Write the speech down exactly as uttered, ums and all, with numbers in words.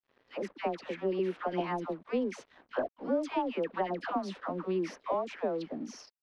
expect relief from the hands of Greeks, but will take it when it comes from Greeks or Trojans.